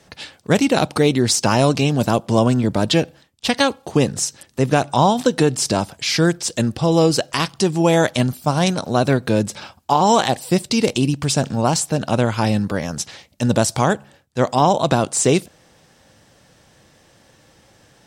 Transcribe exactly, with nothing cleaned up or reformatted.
Ready to upgrade your style game without blowing your budget? Check out Quince. They've got all the good stuff, shirts and polos, activewear and fine leather goods, all at fifty to eighty percent less than other high-end brands. And the best part? They're all about safe